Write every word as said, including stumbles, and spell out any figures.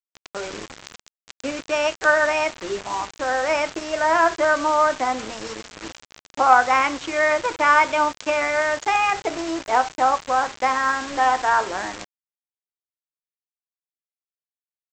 You take her that he wants her, that he loves her more than me. For I'm sure that I don't care, and to be the talk was done, that I learned